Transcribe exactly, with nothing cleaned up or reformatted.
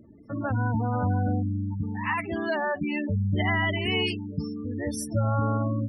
I can love you, Daddy, this song.